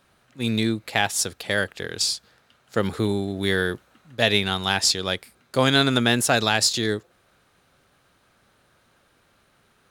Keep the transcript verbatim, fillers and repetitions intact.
new casts of characters from who we're betting on last year. Like going on in the men's side last year,